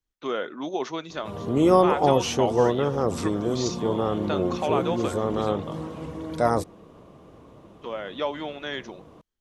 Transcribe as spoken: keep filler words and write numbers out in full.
对，如果说你想میان عاشقانه هزینه میکنن موجود میزنن 对，要用那种